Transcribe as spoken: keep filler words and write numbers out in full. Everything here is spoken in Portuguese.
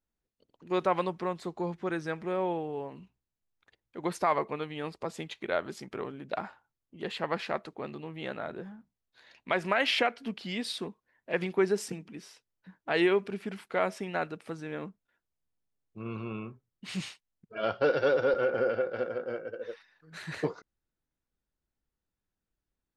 Quando eu tava no pronto-socorro, por exemplo, eu, eu gostava quando vinham uns pacientes graves, assim, pra eu lidar. E achava chato quando não vinha nada. Mas mais chato do que isso é vir coisa simples. Aí eu prefiro ficar sem nada pra fazer mesmo. Uhum.